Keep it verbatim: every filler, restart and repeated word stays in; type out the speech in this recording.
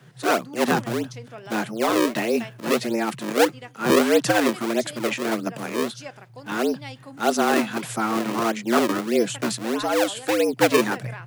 So, it happened that one day, late in the afternoon, I was returning from an expedition over the plains, and, as I had found a large number of new specimens, I was feeling pretty happy.